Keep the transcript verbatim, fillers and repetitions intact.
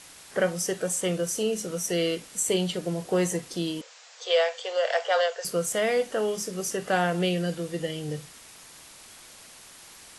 pra você tá sendo assim, se você sente alguma coisa que, que é aquilo, aquela é a pessoa certa, ou se você tá meio na dúvida ainda.